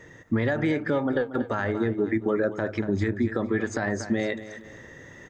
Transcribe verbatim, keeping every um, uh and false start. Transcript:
मेरा भी एक मतलब भाई है, वो भी बोल रहा था कि मुझे भी कंप्यूटर साइंस में